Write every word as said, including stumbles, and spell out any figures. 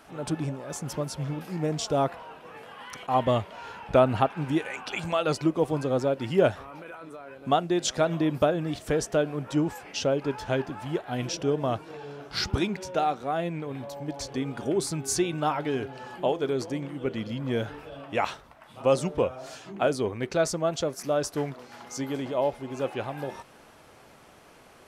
natürlich in den ersten zwanzig Minuten immens stark. Aber dann hatten wir endlich mal das Glück auf unserer Seite. Hier, Mandic kann den Ball nicht festhalten und Diouf schaltet halt wie ein Stürmer. Springt da rein und mit dem großen Zehennagel haut er das Ding über die Linie. Ja, war super. Also eine klasse Mannschaftsleistung. Sicherlich auch, wie gesagt, wir haben noch